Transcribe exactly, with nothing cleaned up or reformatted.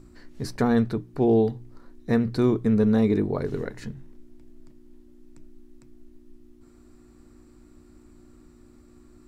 is trying to pull M two in the negative y direction.